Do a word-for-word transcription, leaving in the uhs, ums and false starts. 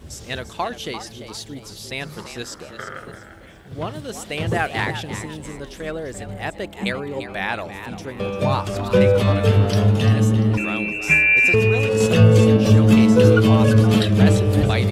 in a car chase through the streets of San Francisco. One of the standout action scenes in the trailer is an epic aerial battle featuring the Wasps taking on a group of menacing drones. It's a thrilling scene that showcases the Wasps' impressive fighting